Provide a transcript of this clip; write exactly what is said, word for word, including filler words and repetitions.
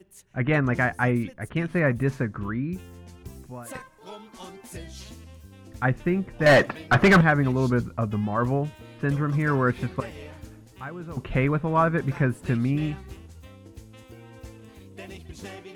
again, like I, I, I can't say I disagree, but I think that I think I'm having a little bit of the Marvel syndrome here, where it's just like I was okay with a lot of it because to me